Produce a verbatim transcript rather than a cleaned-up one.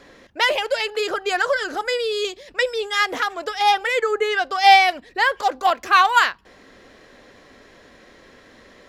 แม่งเห็นตัวเองดีคนเดียวแล้วคนอื่นเขาไม่มีไม่มีงานทำเหมือนตัวเองไม่ได้ดูดีแบบตัวเองแล้วกดกดเขาอ่ะ